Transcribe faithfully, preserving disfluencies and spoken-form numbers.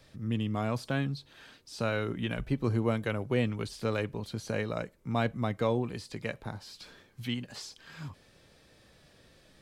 mini milestones. So, you know, people who weren't going to win were still able to say, like, my, my goal is to get past Venus.